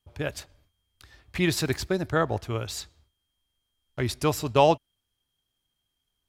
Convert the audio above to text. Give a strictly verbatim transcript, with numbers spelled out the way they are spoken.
pit. Peter said, explain the parable to us. Are you still so dull?